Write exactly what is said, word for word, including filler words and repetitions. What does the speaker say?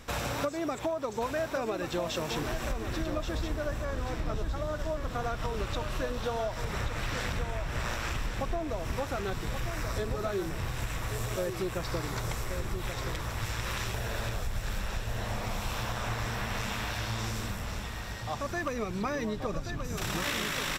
これ今高度ごメートルまで上昇します。注目していただきたいのはあのカラーコーンとカラーコーンの直線上、ほとんど誤差なくエンドラインを通過しております。通過しております。例えば今前に頭出します。